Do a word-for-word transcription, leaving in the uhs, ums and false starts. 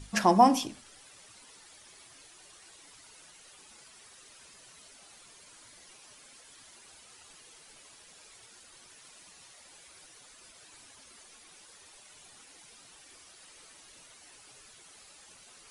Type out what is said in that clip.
长方体。